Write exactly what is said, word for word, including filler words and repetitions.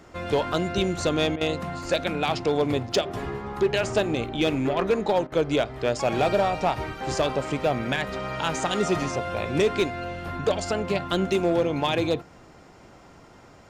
तो अंतिम समय में सेकंड लास्ट ओवर में जब पीटरसन ने इयन मॉर्गन को आउट कर दिया तो ऐसा लग रहा था कि साउथ अफ्रीका मैच आसानी से जीत सकता है, लेकिन डॉसन के अंतिम ओवर में मारे गए